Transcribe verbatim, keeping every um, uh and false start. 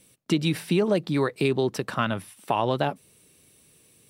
Did you feel like you were able to kind of follow that?